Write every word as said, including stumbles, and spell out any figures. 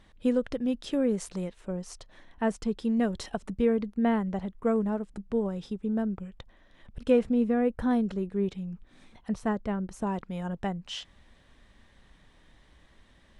He looked at me curiously at first, as taking note of the bearded man that had grown out of the boy he remembered, but gave me very kindly greeting, and sat down beside me on a bench.